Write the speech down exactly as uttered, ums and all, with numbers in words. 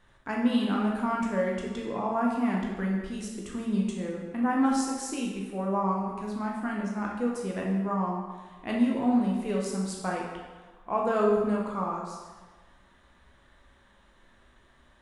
I mean, on the contrary, to do all I can to bring peace between you two, and I must succeed before long, because my friend is not guilty of any wrong, and you only feel some spite, although with no cause.